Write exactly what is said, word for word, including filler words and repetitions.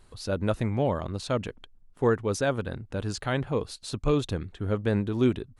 said nothing more on the subject, for it was evident that his kind host supposed him to have been deluded